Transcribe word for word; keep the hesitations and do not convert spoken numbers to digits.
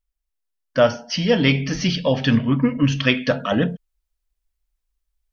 Das Tier legte sich auf den Rücken und streckte alle